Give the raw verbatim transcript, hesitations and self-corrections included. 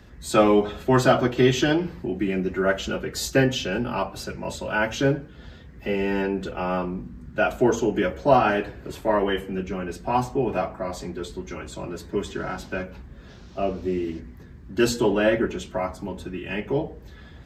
So force application will be in the direction of extension, opposite muscle action, and um, that force will be applied as far away from the joint as possible without crossing distal joints. So on this posterior aspect of the distal leg, or just proximal to the ankle.